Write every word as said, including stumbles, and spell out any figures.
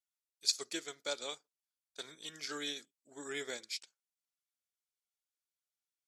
is forgiven better than an injury revenged.